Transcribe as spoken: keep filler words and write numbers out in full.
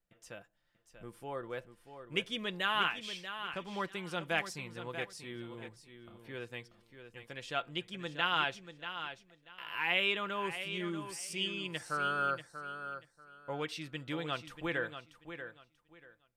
to move forward with. Move forward with. Nicki Minaj. Nicki Minaj. A couple more things on vaccines, and we'll get to a few other things. And finish up. Nicki Minaj. I don't know if you've seen her or what she's been doing on Twitter.